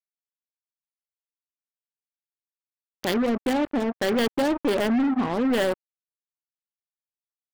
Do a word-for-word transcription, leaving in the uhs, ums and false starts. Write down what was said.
Tại do chết hả? Tại do chết thì em muốn hỏi về